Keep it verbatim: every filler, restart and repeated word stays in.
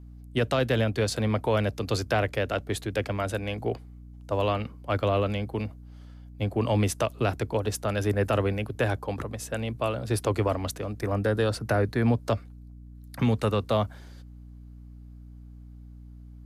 Ja taiteilijan työssä niin mä koen, että on tosi tärkeää, että pystyy tekemään sen niin kuin, tavallaan aika lailla niin kuin, niin kuin omista lähtökohdistaan ja siinä ei tarvitse niin kuin tehdä kompromisseja niin paljon. Siis toki varmasti on tilanteita, joissa täytyy, mutta, mutta tota,